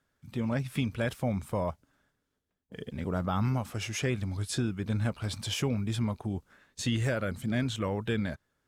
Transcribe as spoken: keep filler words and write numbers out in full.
det er jo en rigtig fin platform for øh, Nicolai Wammen og for Socialdemokratiet ved den her præsentation, ligesom at kunne sige, her er der en finanslov, den er